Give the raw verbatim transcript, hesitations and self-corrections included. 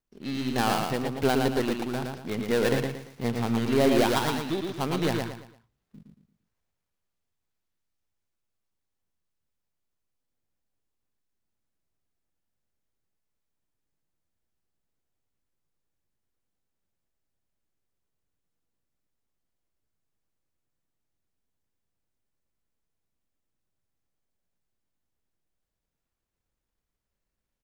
Y nada, hacemos plan de película, bien chévere, en familia y ajá, ¿y tú, tu familia?